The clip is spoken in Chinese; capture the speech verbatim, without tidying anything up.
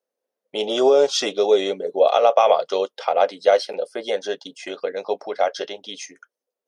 米尼温是一个位于美国阿拉巴马州塔拉迪加县的非建制地区和人口普查指定地区。